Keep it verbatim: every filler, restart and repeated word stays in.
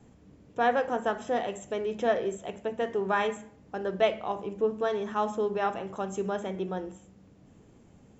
private consumption expenditure is expected to rise on the back of improvement in household wealth and consumer sentiments